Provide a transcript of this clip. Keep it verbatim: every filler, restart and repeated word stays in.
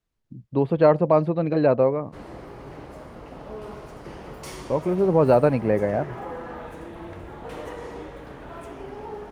दो सौ चार सौ पाँच सौ तो निकल जाता होगा। सौ किलो से तो बहुत ज़्यादा निकलेगा यार।